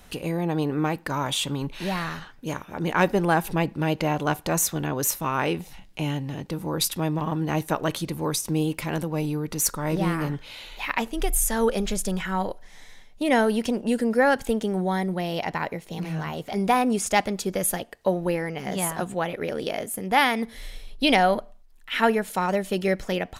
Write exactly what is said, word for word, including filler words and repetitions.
Erin, I mean, my gosh, I mean, yeah, yeah. I mean, I've been left, my, my dad left us when I was five and uh, divorced my mom. And I felt like he divorced me, kind of the way you were describing. Yeah. And yeah, I think it's so interesting how, you know, you can you can grow up thinking one way about your family yeah. life, and then you step into this like awareness yeah. of what it really is. And then, you know, how your father figure played a